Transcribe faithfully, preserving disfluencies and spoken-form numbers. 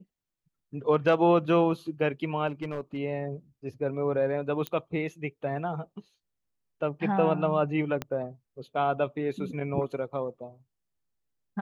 और जब वो जो उस घर की मालकिन होती है, जिस घर में वो रह रहे हैं, जब उसका फेस दिखता है ना, तब कितना मतलब हाँ। अजीब लगता है। उसका आधा फेस उसने नोच रखा होता है।